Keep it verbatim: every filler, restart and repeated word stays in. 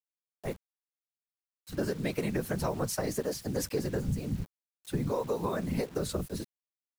right? So does it make any difference how much size it is? In this case, it doesn't seem. So you go, go, go and hit those surfaces.